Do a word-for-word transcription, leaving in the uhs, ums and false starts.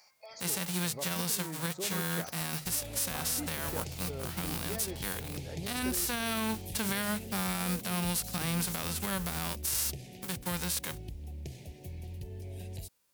They said he was jealous of Richard and his success there working for Homeland Security. And so, to verify Donald's claims about his whereabouts before this script